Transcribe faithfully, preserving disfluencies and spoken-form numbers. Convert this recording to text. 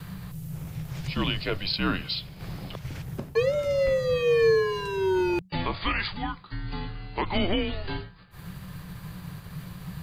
Surely you can't be serious. I finish work, I go home,